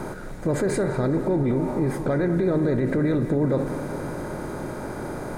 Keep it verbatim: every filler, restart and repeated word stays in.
Professor Hanukoglu is currently on the editorial board of